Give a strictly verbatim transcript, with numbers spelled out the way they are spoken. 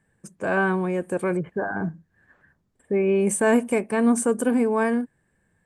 Estaba muy aterrorizada. Sí, sabes que acá nosotros igual.